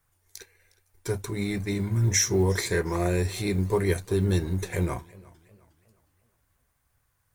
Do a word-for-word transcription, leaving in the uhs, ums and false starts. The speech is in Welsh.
Dydw i ddim yn siŵr lle mae hi'n bwriadu mynd heno.